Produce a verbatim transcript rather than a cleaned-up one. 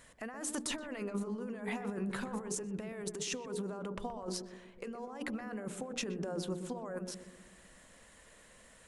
And as the turning of the lunar heaven covers and bears the shores without a pause, in the like manner fortune does with Florence.